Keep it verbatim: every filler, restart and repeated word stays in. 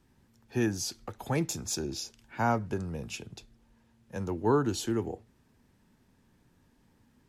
His acquaintances have been mentioned, and the word is suitable.